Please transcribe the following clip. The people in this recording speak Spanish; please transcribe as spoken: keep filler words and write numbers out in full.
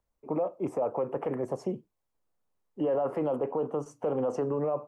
película y se da cuenta que él no es así. Y él al final de cuentas termina siendo una